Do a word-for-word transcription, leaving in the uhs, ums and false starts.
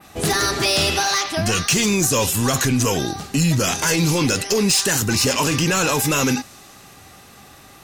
The Kings of Rock'n'Roll. Über hundert unsterbliche Originalaufnahmen